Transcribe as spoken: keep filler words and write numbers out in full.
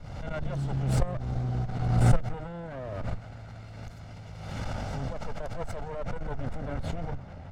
Rien à dire sur tout ça. Simplement, euh, je veux dire que parfois ça vaut la peine d'habiter dans le sud.